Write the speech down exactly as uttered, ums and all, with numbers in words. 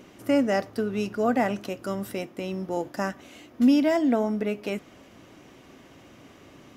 de dar tu vigor al que con fe te invoca. Mira al hombre que